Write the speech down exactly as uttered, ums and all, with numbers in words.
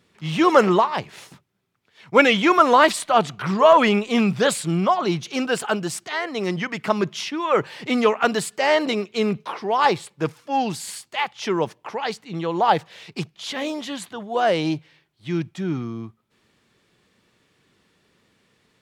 human life, when a human life starts growing in this knowledge, in this understanding, and you become mature in your understanding in Christ, the full stature of Christ in your life, it changes the way you do